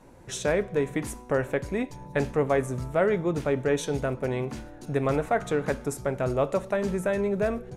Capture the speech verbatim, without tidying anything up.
shape, they fit perfectly and provides very good vibration dampening. The manufacturer had to spend a lot of time designing them,